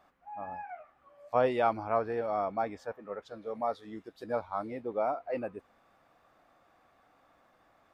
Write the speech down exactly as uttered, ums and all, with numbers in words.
ꯍꯣꯏ ꯌꯥꯝ ꯍꯔꯥꯎꯖꯩ ꯃꯥꯒꯤ ꯁꯦꯜꯐ ꯏꯟꯇ꯭ꯔꯣꯗꯛꯁꯟꯁꯨ ꯃꯥꯁꯨ ꯌꯨꯇ꯭ꯌꯨꯕ ꯆꯦꯅꯦꯜ ꯍꯥꯡꯉꯤ ꯑꯗꯨꯒ ꯑꯩꯅꯗꯤ